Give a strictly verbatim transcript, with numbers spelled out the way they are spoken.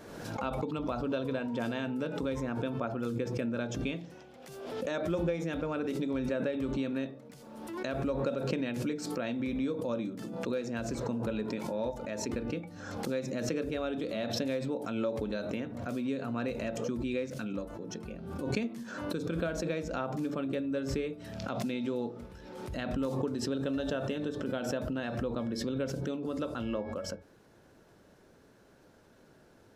आपको अपना पासवर्ड डाल के जाना है अंदर। तो गाइस यहाँ पे हम पासवर्ड डाल के इसके अंदर आ चुके हैं। ऐप लॉक गाइस यहाँ पे हमारा देखने को मिल जाता है, जो कि हमने ऐप लॉक कर रखे नेटफ्लिक्स, प्राइम वीडियो और यूट्यूब। तो गाइस यहाँ से इसको हम कर लेते हैं ऑफ ऐसे करके। तो गाइस ऐसे करके हमारे जो ऐप्स हैं गाइस वो अनलॉक हो जाते हैं। अब ये हमारे ऐप्स जो कि गाइस अनलॉक हो चुके हैं। ओके, तो इस प्रकार से गाइस आप अपने फ़ोन के अंदर से अपने जो ऐप लॉक को डिसेबल करना चाहते हैं तो इस प्रकार से अपना ऐप लॉक आप डिसेबल कर सकते हैं, उनको मतलब अनलॉक कर सकते हैं।